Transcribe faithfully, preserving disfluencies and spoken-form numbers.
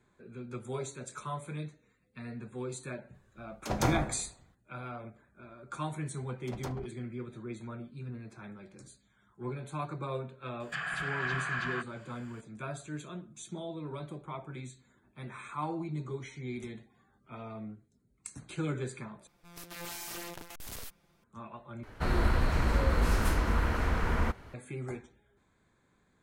the, the voice that's confident and the voice that uh, projects um, uh, confidence in what they do is going to be able to raise money even in a time like this. We're going to talk about uh, four recent deals I've done with investors on small little rental properties and how we negotiated um, killer discounts. Uh, on my favorite